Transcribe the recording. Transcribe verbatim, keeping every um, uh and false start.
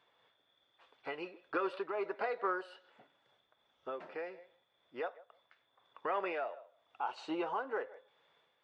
And he goes to grade the papers. Okay. Yep. Romeo, I see a hundred.